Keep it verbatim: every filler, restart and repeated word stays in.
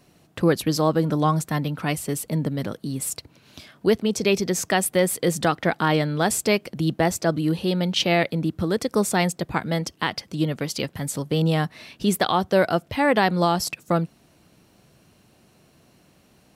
towards resolving the long-standing crisis in the Middle East. With me today to discuss this is Doctor Ian Lustig, the Bess W. Heyman Chair in the Political Science Department at the University of Pennsylvania. He's the author of Paradigm Lost from